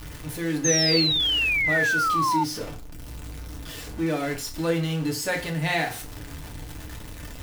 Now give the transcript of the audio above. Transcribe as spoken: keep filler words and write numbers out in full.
Thursday, Parshas Ki Sisa. We are explaining the second half